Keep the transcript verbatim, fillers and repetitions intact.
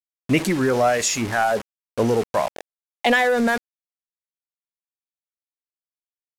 Nikki realized she had a little problem. And I remember